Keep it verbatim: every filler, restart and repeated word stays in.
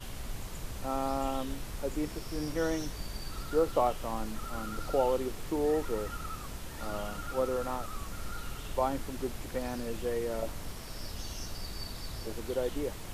Um, I'd be interested in hearing your thoughts on, on the quality of the tools, or uh, whether or not buying from Goods Japan is a uh, is a good idea.